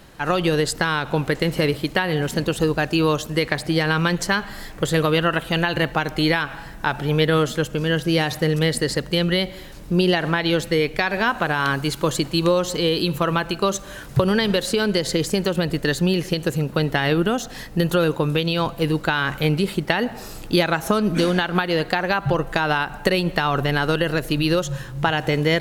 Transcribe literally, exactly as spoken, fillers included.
desarrollo de esta competencia digital en los centros educativos de Castilla-La Mancha, pues el Gobierno regional repartirá a primeros, los primeros días del mes de septiembre mil armarios de carga para dispositivos eh, informáticos con una inversión de seiscientos veintitrés mil ciento cincuenta euros dentro del convenio Educa en Digital y a razón de un armario de carga por cada treinta ordenadores recibidos para atender